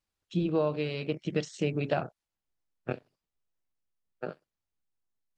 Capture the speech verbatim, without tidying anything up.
Tipo che, che ti perseguita.